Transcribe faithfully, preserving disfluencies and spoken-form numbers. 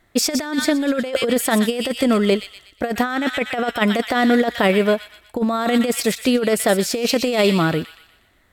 വിശദാംശങ്ങളുടെ ഒരു സങ്കേതത്തിനുള്ളിൽ പ്രധാനപ്പെട്ടവ കണ്ടെത്താനുള്ള കഴിവ് കുമാറിന്റെ സൃഷ്ടിയുടെ സവിശേഷതയായി മാറി.